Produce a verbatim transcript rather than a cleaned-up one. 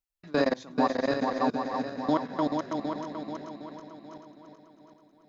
wêze.